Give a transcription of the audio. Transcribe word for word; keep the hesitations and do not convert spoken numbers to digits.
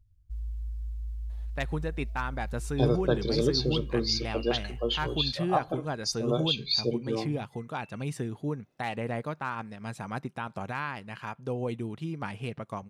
แต่คุณจะติดตามแบบจะซื้อหุ้นหรือไม่ซื้อหุ้นอันนี้แล้วแต่ถ้าคุณเชื่อคุณก็อาจจะซื้อหุ้นถ้าคุณไม่เชื่อคุณก็อาจจะไม่ซื้อหุ้นแต่ใดๆก็ตามเนี่ยมันสามารถติดตามต่อได้นะครับโดยดูที่หมายเหตุประกอบ